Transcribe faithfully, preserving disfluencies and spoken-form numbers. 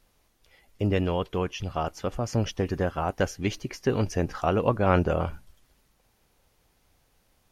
In der Norddeutschen Ratsverfassung stellte der Rat das wichtigste und zentrale Organ dar.